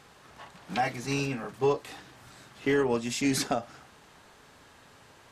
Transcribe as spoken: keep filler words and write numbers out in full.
magazine or book. Here we'll just use a